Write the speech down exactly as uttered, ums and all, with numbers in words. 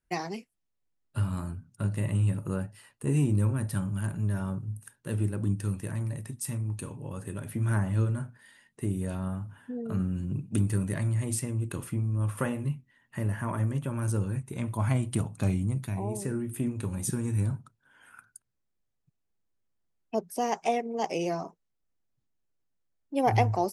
đáng ấy. Ờ, ok anh hiểu rồi. Thế thì nếu mà chẳng hạn ờ, tại vì là bình thường thì anh lại thích xem kiểu thể loại phim hài hơn á, thì ờ, Ừ. ừm, bình thường thì anh hay xem như kiểu phim ờ, Friends ấy hay là How I Met Your Mother ấy, thì em có hay kiểu cày những cái Ồ, series phim kiểu ngày xưa như thế không? thật ra em lại ờ, nhưng mà Ừ. em có